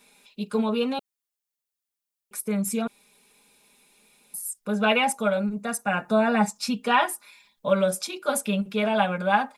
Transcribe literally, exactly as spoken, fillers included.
Y como viene extensión, pues varias coronitas para todas las chicas o los chicos, quien quiera, la verdad.